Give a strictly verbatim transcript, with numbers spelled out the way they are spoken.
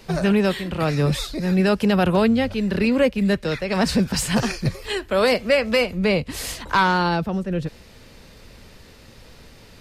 Déu-n'hi-do, quins rotllos. Déu-n'hi-do, quina vergonya, quin riure i quin de tot, eh, que m'has fet passar. Però bé, bé, bé, bé. Uh, fa molta il·lusió.